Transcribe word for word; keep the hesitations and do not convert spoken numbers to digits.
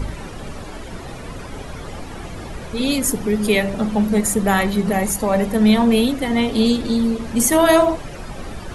Isso, porque a, a complexidade da história também aumenta, né? E, e isso eu